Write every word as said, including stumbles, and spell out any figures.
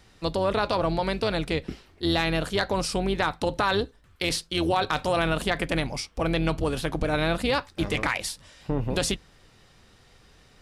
No todo el rato habrá un momento en el que la energía consumida total es igual a toda la energía que tenemos. Por ende no puedes recuperar energía y te caes. Entonces si